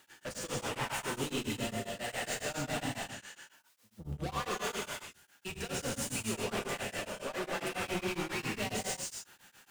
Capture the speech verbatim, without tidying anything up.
So I have to leave, and that, that has done that. Why? It doesn't feel like that, right? I mean, we read that